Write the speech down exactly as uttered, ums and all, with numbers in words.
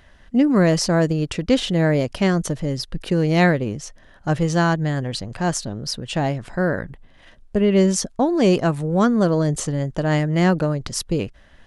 Numerous are the traditionary accounts of his peculiarities, of his odd manners and customs, which I have heard, but it is only of one little incident that I am now going to speak.